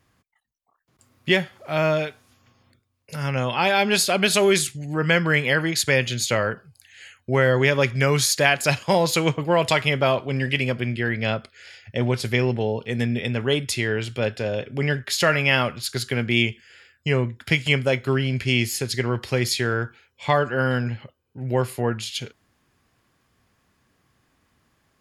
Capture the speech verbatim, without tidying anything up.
Yeah, uh, I don't know. I, I'm just I'm just always remembering every expansion start where we have like no stats at all. So we're all talking about when you're getting up and gearing up and what's available in the in the raid tiers. But uh, when you're starting out, it's just going to be, you know, picking up that green piece that's going to replace your hard-earned Warforged.